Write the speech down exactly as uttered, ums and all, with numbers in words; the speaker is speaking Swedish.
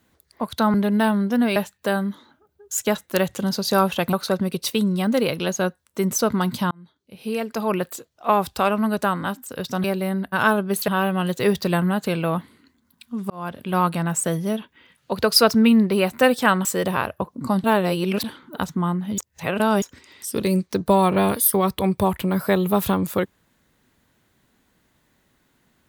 Och de du nämnde nu, rätten, skatterätten och socialförsäkringen, också väldigt mycket tvingande regler. Så att det är inte så att man kan helt och hållet avtala om något annat. Utan Elin, arbetsrätt här är man lite utelämnad till då vad lagarna säger. Och det är också att myndigheter kan säga det här och kontrollera att man rör. Så det är inte bara så att om parterna själva framför